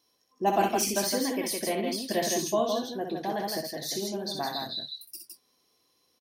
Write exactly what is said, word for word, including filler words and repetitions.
La participació en aquests premis pressuposa la total acceptació de les bases.